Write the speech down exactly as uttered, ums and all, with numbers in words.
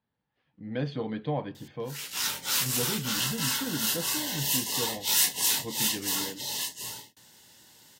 Mais se remettant avec effort, « Vous avez une délicieuse imitation, monsieur Espérance, » reprit Gabriel.